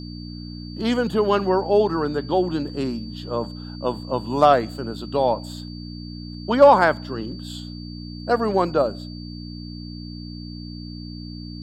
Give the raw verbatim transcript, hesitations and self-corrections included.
Even to when we're older in the golden age of, of, of life and as adults. We all have dreams. Everyone does.